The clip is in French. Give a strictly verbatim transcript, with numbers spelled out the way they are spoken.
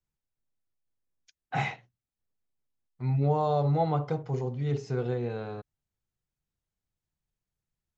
Moi, moi, ma cape aujourd'hui, elle serait, euh,